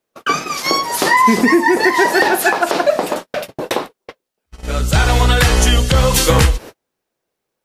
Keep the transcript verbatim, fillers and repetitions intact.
Cause I don't wanna let you go, go.